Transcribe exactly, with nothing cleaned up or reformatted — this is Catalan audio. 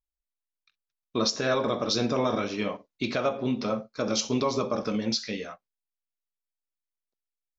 L'estel representa la regió i cada punta cadascun dels departaments que hi ha.